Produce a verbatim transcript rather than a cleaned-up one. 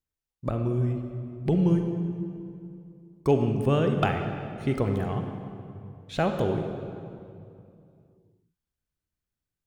ba mươi, bốn mươi. Cùng với bạn khi còn nhỏ, sáu tuổi.